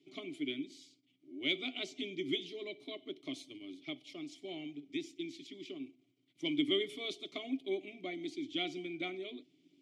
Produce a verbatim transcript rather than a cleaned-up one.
confidence, whether as individual or corporate customers, have transformed this institution. From the very first account opened by Missus Jasmine Daniel